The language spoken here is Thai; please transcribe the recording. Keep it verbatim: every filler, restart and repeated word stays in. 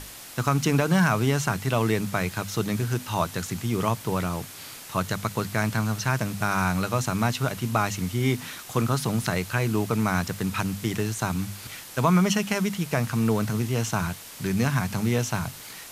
แต่ความจริงแล้วเนื้อหาวิทยาศาสตร์ที่เราเรียนไปครับส่วนหนึ่งก็คือถอดจากสิ่งที่อยู่รอบตัวเราถอดจากปรากฏการณ์ทางธรรมชาติต่างๆแล้วก็สามารถช่วยอธิบายสิ่งที่คนเขาสงสัยใคร่รู้กันมาจะเป็นพันปีเลยซ้ำแต่ว่ามันไม่ใช่แค่วิธีการคำนวณทางวิทยาศาสตร์หรือเนื้อหาทางวิทยาศาสตร์